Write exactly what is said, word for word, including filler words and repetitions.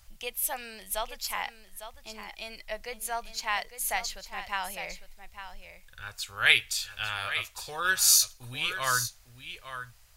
get some Zelda get chat, some Zelda in, chat in a good in, Zelda in chat good sesh Zelda with my pal here. With my pal here. That's right. That's uh, right. Of course, uh, of course we are we are